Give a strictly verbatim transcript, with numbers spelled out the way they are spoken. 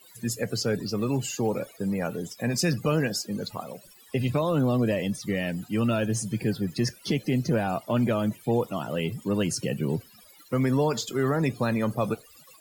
this episode is a little shorter than the others, and it says bonus in the title. If you're following along with our Instagram, you'll know this is because we've just kicked into our ongoing fortnightly release schedule. When we launched, we were only planning on public